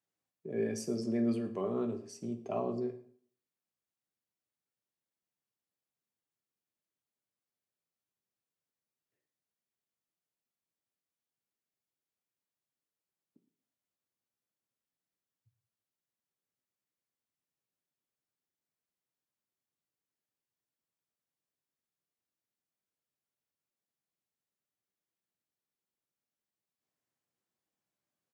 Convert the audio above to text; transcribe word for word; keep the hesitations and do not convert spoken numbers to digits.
eh, essas lendas urbanas, assim, e tals, né.